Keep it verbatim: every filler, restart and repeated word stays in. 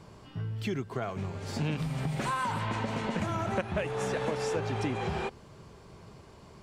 Cue the crowd noise. Mm-hmm. That was such a tease.